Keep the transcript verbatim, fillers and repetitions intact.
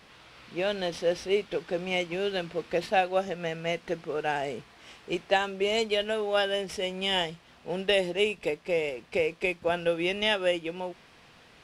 Yo necesito que me ayuden porque esa agua se me mete por ahí. Y también yo les voy a enseñar un derrique que, que, que cuando viene a ver yo me